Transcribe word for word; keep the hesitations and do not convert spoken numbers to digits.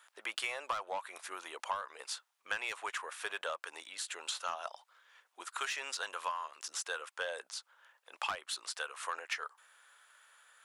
They began by walking through the apartments, many of which were fitted up in the Eastern style, with cushions and divans instead of beds, and pipes instead of furniture.